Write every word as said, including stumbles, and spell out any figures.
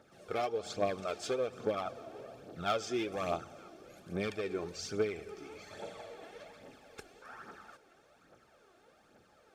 pravoslavna crkva naziva nedeljom svetih.